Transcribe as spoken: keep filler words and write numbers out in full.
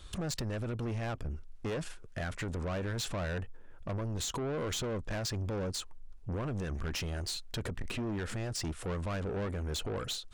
must inevitably happen if, after the rider has fired, among the score or so of passing bullets, one of them, perchance, took a peculiar fancy for a vital organ of his horse.